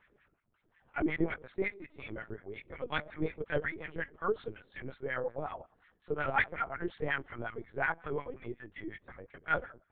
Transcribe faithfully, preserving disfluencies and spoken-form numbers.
I'm meeting with the safety team every week and would like to meet with every injured person as soon as they are well, so that I can understand from them exactly what we need to do to make it better.